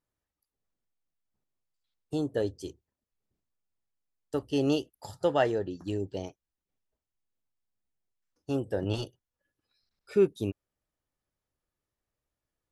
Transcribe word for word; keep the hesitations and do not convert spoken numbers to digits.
ヒントいち、時に言葉より雄弁。ヒントに、空気の